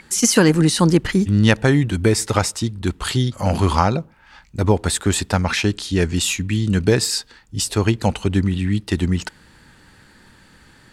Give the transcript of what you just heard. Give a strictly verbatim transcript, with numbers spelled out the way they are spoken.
Si sur l'évolution des prix. Il n'y a pas eu de baisse drastique de prix en rural. D'abord parce que c'est un marché qui avait subi une baisse historique entre deux mille huit et deux mille treize.